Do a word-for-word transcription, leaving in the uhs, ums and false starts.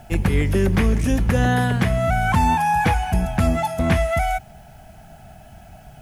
கேடு முருகா